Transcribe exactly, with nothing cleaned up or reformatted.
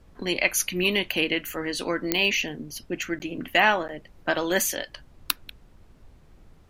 excommunicated for his ordinations, which were deemed valid, but illicit.